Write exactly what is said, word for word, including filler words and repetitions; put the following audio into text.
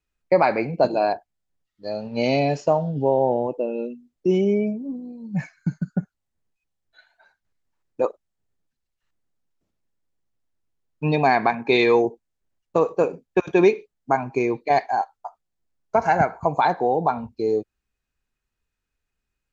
Cái bài biển tình là đừng nghe sóng vô từ tiếng. Được. Nhưng mà bằng Kiều, tôi tôi tôi tôi biết bằng Kiều ca à, có thể là không phải của bằng Kiều.